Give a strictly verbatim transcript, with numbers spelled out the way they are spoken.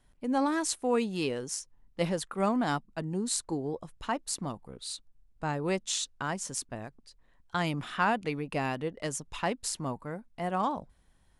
In the last four years, there has grown up a new school of pipe smokers, by which, I suspect, I am hardly regarded as a pipe smoker at all.